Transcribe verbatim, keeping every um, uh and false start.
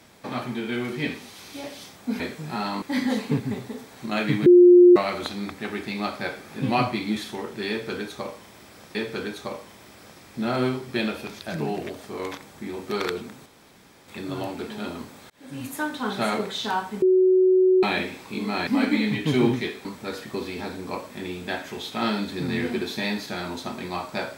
Nothing to do with him. Yep. Okay. Um, maybe with drivers and everything like that. It might be used for it there, but it's got, yeah, but it's got no benefit at all for, for your bird in the longer term. He sometimes so, looks sharp. And may, he may. Maybe in your toolkit, that's because he hasn't got any natural stones in there, a bit of sandstone or something like that.